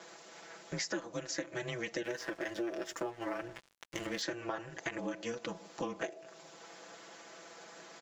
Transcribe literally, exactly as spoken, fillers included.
Mister Hogan said many retailers have enjoyed a strong run in recent months and were due to pull back.